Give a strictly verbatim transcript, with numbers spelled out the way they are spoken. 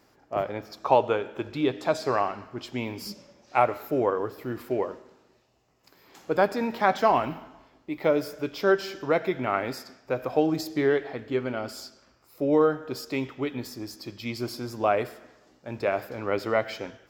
Uh, and it's called the, the diatessaron, which means out of four or through four. But that didn't catch on because the church recognized that the Holy Spirit had given us four distinct witnesses to Jesus' life and death and resurrection.